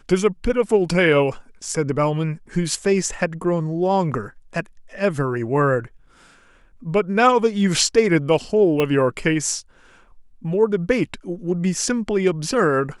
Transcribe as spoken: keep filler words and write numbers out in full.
"'Tis a pitiful tale," said the bellman, whose face had grown longer at every word. "But now that you've stated the whole of your case, more debate would be simply absurd.